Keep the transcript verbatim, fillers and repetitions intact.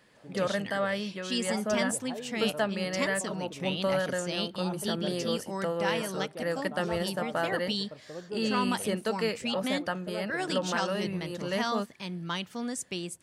yo rentaba ahí, yo vivía sola, pues también era como punto de reunión con mis amigos y todo eso. Creo que también está padre. Y siento que, o sea, también lo malo de vivir lejos